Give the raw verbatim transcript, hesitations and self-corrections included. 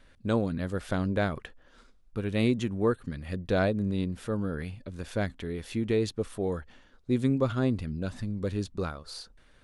No one ever found out, but an aged workman had died in the infirmary of the factory a few days before, leaving behind him nothing but his blouse.